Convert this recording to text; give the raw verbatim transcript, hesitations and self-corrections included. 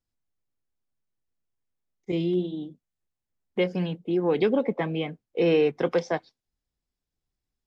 Sí, definitivo. Yo creo que también eh, tropezar.